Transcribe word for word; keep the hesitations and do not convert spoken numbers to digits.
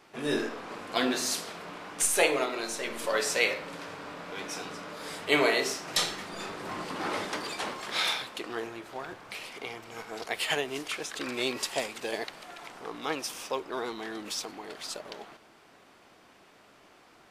I'm just saying what I'm gonna say before I say it. That makes sense. Anyways, getting ready to leave work, and uh, I got an interesting name tag there. Um, mine's floating around my room somewhere, so